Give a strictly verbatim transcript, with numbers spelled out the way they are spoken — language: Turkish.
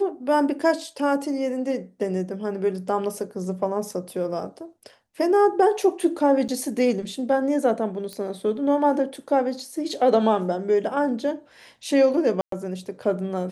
Ben birkaç tatil yerinde denedim. Hani böyle damla sakızlı falan satıyorlardı. Fena, ben çok Türk kahvecisi değilim. Şimdi ben niye zaten bunu sana sordum? Normalde Türk kahvecisi hiç aramam ben. Böyle anca şey olur ya bazen işte kadınlar